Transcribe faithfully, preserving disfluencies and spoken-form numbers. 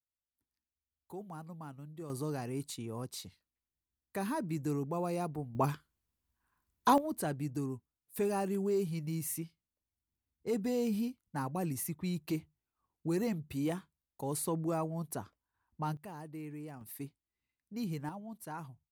ka ụmụ anụmanụ ndị ọzọ ghara ịchị ya ọchị. Ka ha bidoro gbawa ya bụ mgba, anwụnta bidoro fegharịwa ehi n'isi, ebe ehi na-agbalịsikwa ike were mpi ya ka ọ sọgbuo anwụnta, ma nke a adịrị ya mfe n'ihi na anwụnta ahụ